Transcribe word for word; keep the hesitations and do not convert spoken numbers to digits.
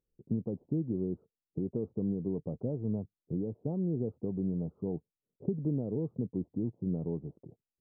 Не подстегиваешь, и то, что мне было показано, я сам ни за что бы не нашел, хоть бы нарочно пустился на розыски.